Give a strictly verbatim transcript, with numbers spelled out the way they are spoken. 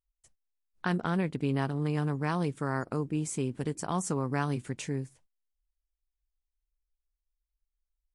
I'm honored to be not only on a rally for our O B C, but it's also a rally for truth.